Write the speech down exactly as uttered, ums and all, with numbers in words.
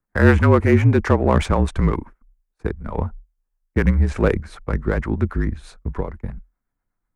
There's no occasion to trouble ourselves to move, said Noah, getting his legs by gradual degrees abroad again.